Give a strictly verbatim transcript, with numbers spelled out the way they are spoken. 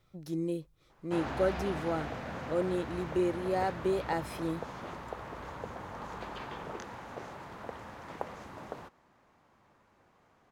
Guinée, ni Côte d'Ivoire, oni Liberia be Afien.